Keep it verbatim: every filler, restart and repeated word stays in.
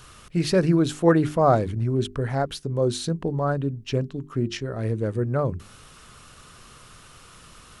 He said he was forty-five and he was perhaps the most simple-minded, gentle creature I have ever known.